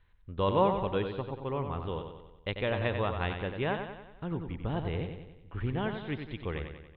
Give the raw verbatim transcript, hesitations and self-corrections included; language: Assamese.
দলৰ সদস্যসকলৰ মাজত একেৰাহে হোৱা হাই-কাজিয়া আৰু বিবাদে ঘৃণাৰ সৃষ্টি কৰে।